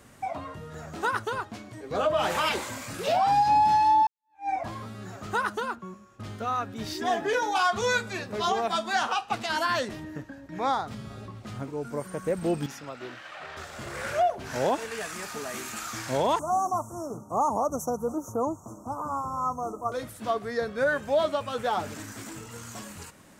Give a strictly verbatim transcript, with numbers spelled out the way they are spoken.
Bana bak, hay! Tá, bichinho. Você viu o anúncio? Falou que o bagulho é rápido pra caralho. Mano. A GoPro fica até bobo em cima dele. Ó. Ele já vinha pular ele. Ó. Toma, filho. Ó, a roda sai até do chão. Ah, mano, falei que esse bagulho é nervoso, rapaziada.